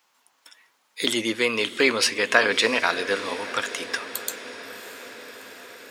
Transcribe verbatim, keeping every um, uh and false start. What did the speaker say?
Egli divenne il primo segretario generale del nuovo partito.